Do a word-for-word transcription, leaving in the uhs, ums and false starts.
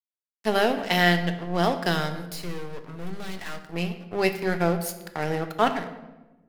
Hello and welcome to Moonlight Alchemy with your host, Carly O'Connor.